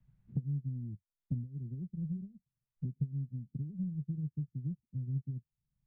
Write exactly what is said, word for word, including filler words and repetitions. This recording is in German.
sowie die Gemälde selbst rasiert. Wir können die Großen natürlich das Gesicht, also jetzt